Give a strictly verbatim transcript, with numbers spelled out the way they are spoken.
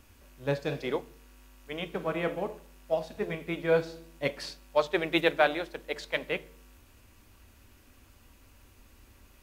less than zero. We need to worry about positive integers x, positive integer values that x can take.